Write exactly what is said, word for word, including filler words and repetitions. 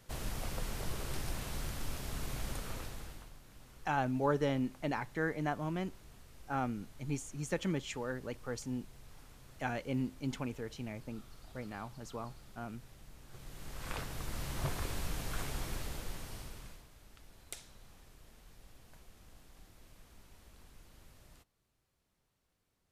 uh, more than an actor in that moment. Um, and he's he's such a mature like person uh, in in twenty thirteen, I think, right now as well. Um,